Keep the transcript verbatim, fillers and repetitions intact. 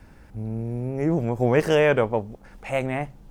อืมนี่ผมผมไม่เคยเดี๋ยวแบบแพงไหม